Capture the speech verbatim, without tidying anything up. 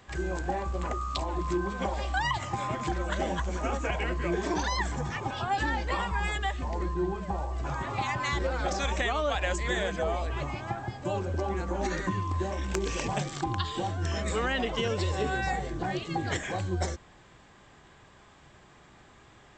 We don't dance no more. All we do is talk. We don't dance no more. All we do is talk. I should have came up like that spin, dog. Miranda killed it.